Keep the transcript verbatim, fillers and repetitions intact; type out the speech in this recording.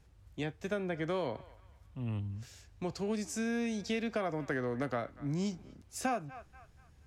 やってたんだけど、うん、もう当日行けるかなと思ったけどなんかにさ